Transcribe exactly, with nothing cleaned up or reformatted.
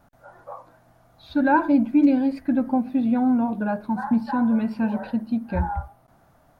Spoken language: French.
Cela réduit les risques de confusion lors de la transmission de messages critiques.